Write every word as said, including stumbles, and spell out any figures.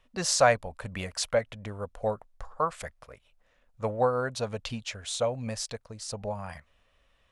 disciple could be expected to report perfectly the words of a teacher so mystically sublime?